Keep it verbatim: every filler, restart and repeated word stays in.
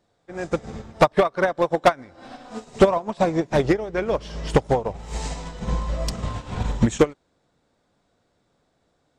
Είναι τα, τα πιο ακραία που έχω κάνει. Τώρα όμως θα, θα γύρω εντελώς στο χώρο. Μισό